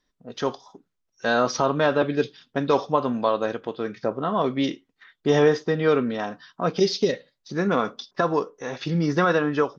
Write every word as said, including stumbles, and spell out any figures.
E, çok e, sarmaya da bilir. Ben de okumadım bu arada Harry Potter'ın kitabını ama bir bir hevesleniyorum yani. Ama keşke işte dedim ama kitabı e, filmi izlemeden önce